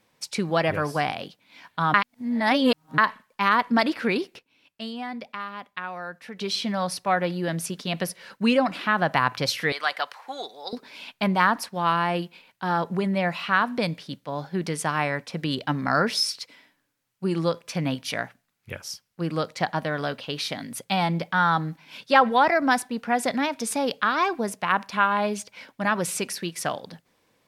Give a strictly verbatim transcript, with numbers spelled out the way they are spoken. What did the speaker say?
to whatever yes. way. Um, at, at, at Muddy Creek and at our traditional Sparta U M C campus, we don't have a baptistry like a pool. And that's why uh, when there have been people who desire to be immersed, we look to nature. Yes. We look to other locations. And um, yeah, water must be present. And I have to say, I was baptized when I was six weeks old.